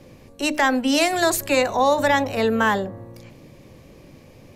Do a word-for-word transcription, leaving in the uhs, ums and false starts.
y también los que obran el mal.